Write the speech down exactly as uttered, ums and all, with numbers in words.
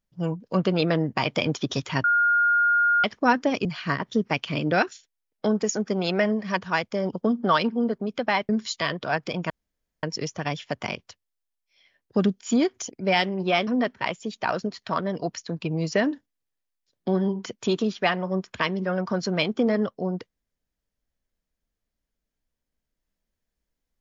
Unternehmen weiterentwickelt hat. Headquarter in Hartl bei Keindorf und das Unternehmen hat heute rund neunhundert Mitarbeiter, fünf Standorte in ganz Österreich verteilt. Produziert werden jährlich hundertdreißigtausend Tonnen Obst und Gemüse und täglich werden rund drei Millionen Konsumentinnen und